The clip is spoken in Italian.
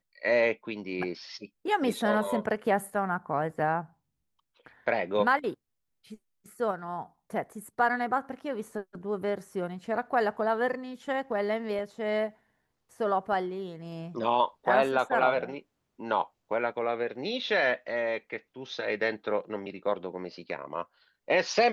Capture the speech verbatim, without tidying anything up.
E Ma quindi sì, io mi mi sono sono... sempre chiesta una cosa, ma Prego. lì ci sono, cioè ti sparano i bat perché io ho visto due versioni, c'era quella con la vernice e quella invece solo a pallini. No, È la quella stessa con la roba? vernice... No, quella con la vernice è che tu sei dentro, non mi ricordo come si chiama. È sempre